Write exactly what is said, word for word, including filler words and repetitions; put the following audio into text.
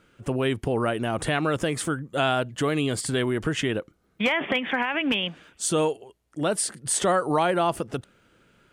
at the wave pool right now. Tamara, thanks for uh, joining us today. We appreciate it. Yes, thanks for having me. So let's start right off at the